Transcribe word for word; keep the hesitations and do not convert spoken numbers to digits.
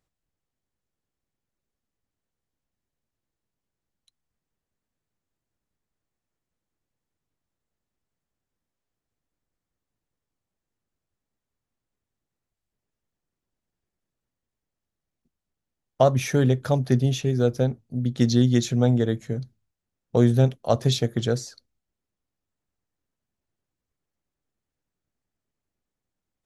Abi şöyle, kamp dediğin şey zaten bir geceyi geçirmen gerekiyor. O yüzden ateş yakacağız.